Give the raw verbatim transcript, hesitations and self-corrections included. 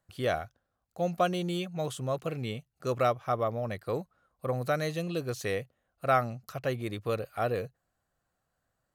थांखिया कम्पानिनि मावसुमाफोरनि गोब्राब हाबा मावनायखौ रंजानायजों लोगोसे रां खाथायगिरिफोर आरो